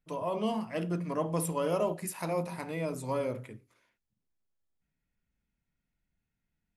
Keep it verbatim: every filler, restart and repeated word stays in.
برتقانة، علبة مربى صغيرة، وكيس حلاوة طحينية صغير كده.